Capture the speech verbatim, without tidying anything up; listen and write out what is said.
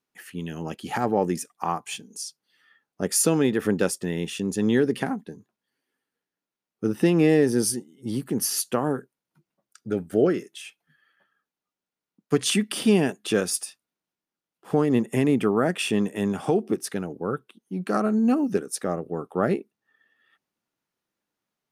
if, you know, like you have all these options, like so many different destinations, and you're the captain. But the thing is, is you can start the voyage, but you can't just point in any direction and hope it's going to work. You got to know that it's got to work, right?